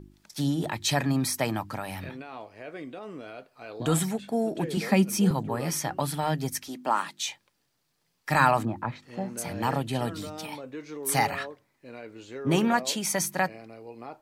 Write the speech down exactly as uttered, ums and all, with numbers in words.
chtí a černým stejnokrojem. Do zvuků utichajícího boje se ozval dětský pláč. Královně Ašce se narodilo dítě, dcera. Nejmladší sestra